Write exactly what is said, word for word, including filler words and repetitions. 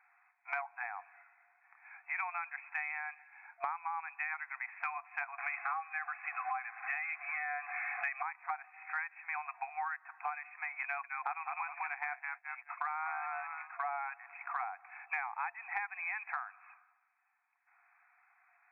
Meltdown. You don't understand. My mom and dad are going to be so upset with me. I'll never see the light of day again. They might try to stretch me on the board to punish me. You know, I don't know what's going to happen. She cried, she cried, and she cried. Now, I didn't have any interns.